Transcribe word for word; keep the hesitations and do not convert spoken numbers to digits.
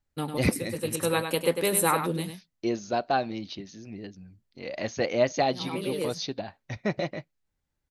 Não, com certeza aquele casaco que é até pesado, né? Exatamente, esses mesmo. É, Essa, essa é a Não, dica que eu posso beleza. te dar.